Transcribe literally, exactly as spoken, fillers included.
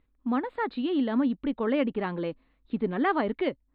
மனசாட்சியே இல்லாம இப்படி கொள்ளையடிக்கிறாங்களே, இது நல்லாவா இருக்கு?